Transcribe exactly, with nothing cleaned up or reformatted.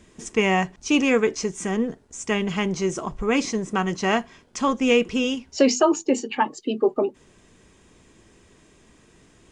Sphere. Julia Richardson, Stonehenge's operations manager, told the A P, "So Solstice attracts people from